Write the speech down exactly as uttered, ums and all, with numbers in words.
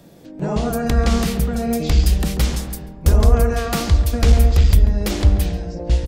No one else precious, no one else precious.